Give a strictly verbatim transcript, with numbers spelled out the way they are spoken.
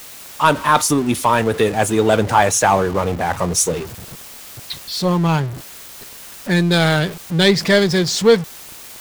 I'm absolutely fine with it as the eleventh highest salary running back on the slate. So am I. And uh, Nice Kevin said Swift